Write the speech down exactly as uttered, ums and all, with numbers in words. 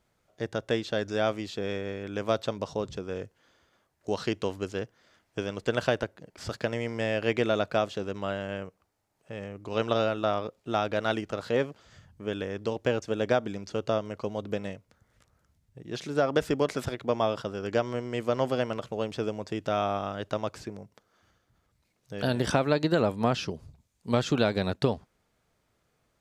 את התשע, את זהבי שלבד שם בחוד, שזה הוא הכי טוב בזה, וזה נותן לך את השחקנים עם רגל על הקו, שזה גורם להגנה להתרחב, ולדור פרץ ולגבי למצוא את המקומות ביניהם. יש לזה הרבה סיבות לשחק במערך הזה, וגם מוונוברים אנחנו רואים שזה מוציא את המקסימום. אני חייב להגיד עליו משהו, משהו להגנתו.